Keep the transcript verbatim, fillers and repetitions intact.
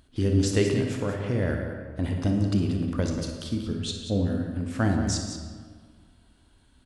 He had mistaken it for a hare, and had done the deed in the presence of keepers, owner, and friends.